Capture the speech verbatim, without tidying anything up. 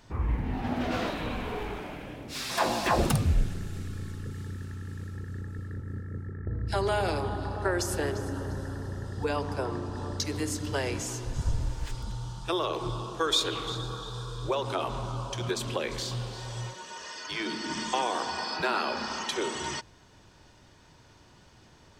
Hello, person. Welcome to this place. Hello, person. Welcome to this place. You are now tuned.